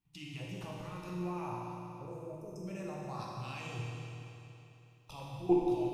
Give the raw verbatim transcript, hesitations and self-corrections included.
จริงอย่างที่คำพระท่านว่าโอ้พวกคุณไม่ได้ลำบากไงคำพูดของ